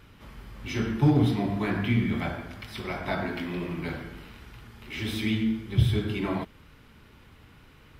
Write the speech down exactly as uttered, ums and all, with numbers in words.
Je pose mon point dur sur la table du monde. Je suis de ceux qui n'ont